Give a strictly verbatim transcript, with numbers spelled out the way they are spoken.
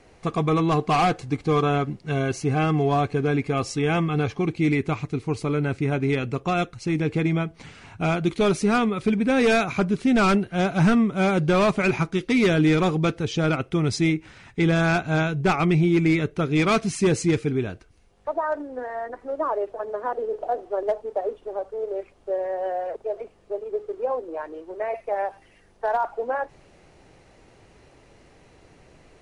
تقبل الله طاعات دكتورة سهام وكذلك الصيام. أنا أشكرك لإتاحة الفرصة لنا في هذه الدقائق سيدة الكريمة. دكتورة سهام، في البداية حدثينا عن أهم الدوافع الحقيقية لرغبة الشارع التونسي إلى دعمه للتغييرات السياسية في البلاد. طبعا نحن نعرف أن هذه الأزمة التي تعيشها تونس هي ليست جديدة اليوم، يعني هناك تراكمات